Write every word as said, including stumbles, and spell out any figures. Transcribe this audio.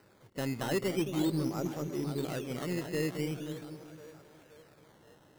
dann weitergegeben, am Anfang eben den eigenen Angestellten.